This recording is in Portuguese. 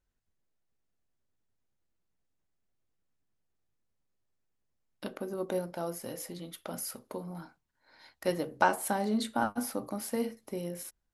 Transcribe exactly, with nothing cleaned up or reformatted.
Depois eu vou perguntar ao Zé se a gente passou por lá. Quer dizer, passar a gente passou, com certeza.